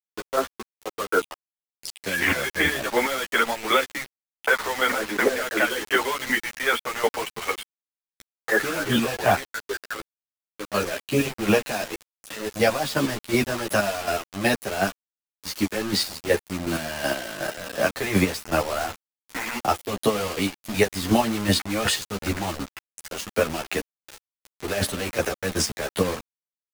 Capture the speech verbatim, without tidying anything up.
Από μένα κύριε Μαμουλάκη, εύχομαι να έχετε μια καλή και γόνιμη θητεία στο νέο πόστο σας. Κύριε Κουλέκα, διαβάσαμε και είδαμε τα μέτρα της κυβέρνησης για την ε, ακρίβεια στην αγορά. Mm-hmm. Αυτό το για τις μόνιμες μειώσεις των τιμών στα σούπερ μάρκετ. Τουλάχιστον λέει κατά πέντε τοις εκατό